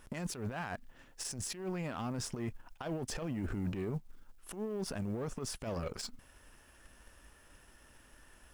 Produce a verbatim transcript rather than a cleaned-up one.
Answer that. Sincerely and honestly, I will tell you who do. Fools and worthless fellows.